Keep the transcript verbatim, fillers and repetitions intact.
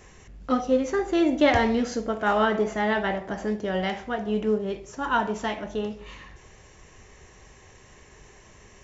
Okay, this one says get a new superpower decided by the person to your left. What do you do with it? So I'll decide, okay,